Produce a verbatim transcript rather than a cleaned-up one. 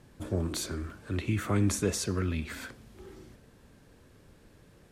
haunts him, and he finds this a relief.